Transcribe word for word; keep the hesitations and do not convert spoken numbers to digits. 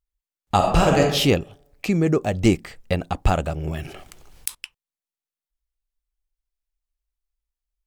Apar gachiel kimedo adek en apar gang'wen.